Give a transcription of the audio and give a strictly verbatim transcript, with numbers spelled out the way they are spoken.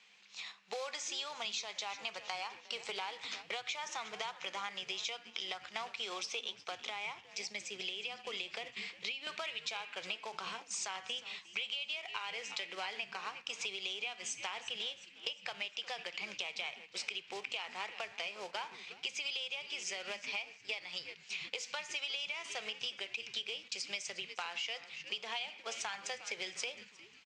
Board CEO Manisha Jat ने बताया कि फिलहाल रक्षा संपदा प्रधान निदेशक लखनऊ की ओर से एक पत्र आया जिसमें सिविल एरिया को लेकर रिव्यू पर विचार करने को कहा। साथ ही ब्रिगेडियर आर एस डडवाल ने कहा कि सिविल एरिया विस्तार के लिए एक कमेटी का गठन किया जाए। उसकी रिपोर्ट के आधार पर तय होगा कि सिविल एरिया की जरूरत है या नहीं। इस पर सिविल एरिया समिति गठित की गई जिसमें सभी पार्षद, विधायक व सांसद सिविल से